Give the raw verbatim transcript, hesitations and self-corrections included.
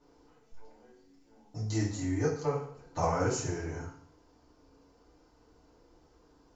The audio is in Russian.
дети ветра вторая серия